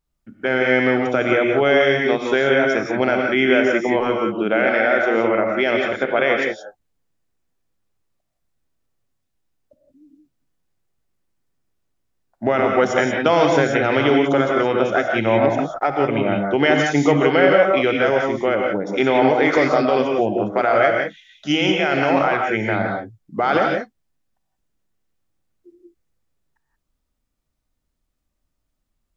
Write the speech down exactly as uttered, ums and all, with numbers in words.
Eh, me gustaría, pues, no sé, hacer como una trivia, así como de cultura general, sobre geografía, no sé qué te parece. Bueno, pues entonces, déjame yo busco las preguntas aquí, nos vamos a turnar. Tú me haces cinco primero y yo te hago cinco después. Y nos vamos a ir contando los puntos para ver quién ganó al final, ¿vale?